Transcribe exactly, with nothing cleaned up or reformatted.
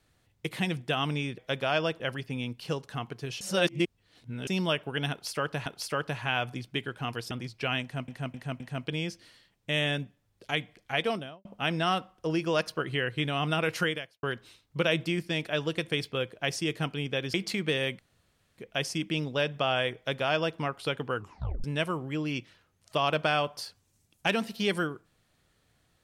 it kind of dominated. A guy like everything in killed competition. So it seemed like we're going to have, start to ha- start to have these bigger conversations, these giant com- com- com- companies. And I I don't know. I'm not a legal expert here. You know, I'm not a trade expert. But I do think I look at Facebook. I see a company that is way too big. I see it being led by a guy like Mark Zuckerberg. Never really thought about. I don't think he ever